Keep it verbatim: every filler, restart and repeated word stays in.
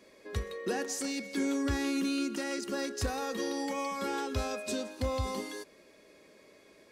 Let's sleep through rainy days, play tug of war.